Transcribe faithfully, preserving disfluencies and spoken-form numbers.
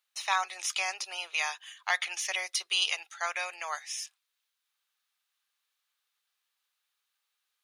found in Scandinavia are considered to be in Proto-Norse.